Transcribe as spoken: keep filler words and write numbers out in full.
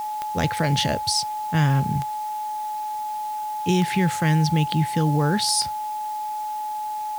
like friendships. Um, if your friends make you feel worse,